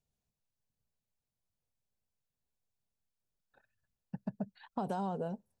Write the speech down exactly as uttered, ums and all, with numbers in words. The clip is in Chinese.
好的，好的。